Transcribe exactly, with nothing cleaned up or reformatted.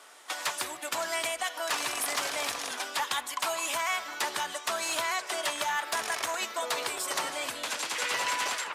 झूठ बोलने दा कोई रीजन नहीं, ना आज कोई है ना कल कोई है, तेरे यार दा कोई कंपटीशन नहीं।